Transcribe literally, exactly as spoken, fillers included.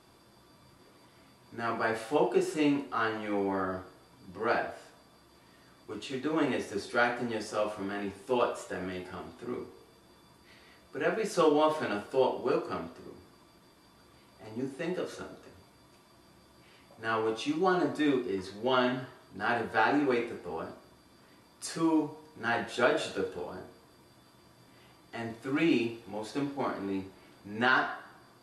Now, by focusing on your breath, what you're doing is distracting yourself from any thoughts that may come through. But every so often a thought will come through, and you think of something. Now what you want to do is, one, not evaluate the thought, two, not judge the thought, and three, most importantly, not